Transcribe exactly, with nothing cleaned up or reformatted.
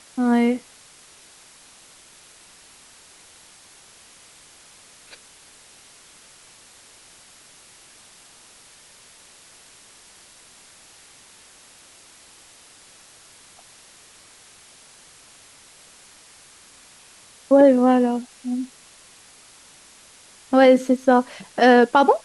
Ouais. Ouais, voilà. Ouais, c'est ça. Euh, pardon?